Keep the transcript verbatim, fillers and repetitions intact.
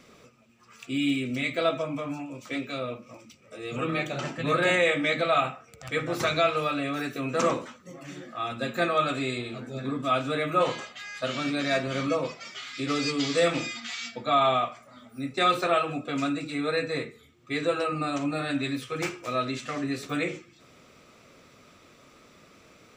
ఈ మేకల పంపం పెంక గొర్రె మేకల పెంపు సంఘాలు వాళ్ళు ఎవరైతే ఉంటారో దక్కన్ వాళ్ళది గ్రూప్ ఆధ్వర్యంలో సర్పంచ్ గారి ఆధ్వర్యంలో ఈరోజు ఉదయం ఒక నిత్యావసరాలు ముప్పై మందికి ఎవరైతే పేదలు ఉన్నారని తెలుసుకొని వాళ్ళ లిస్ట్ అవుట్ చేసుకొని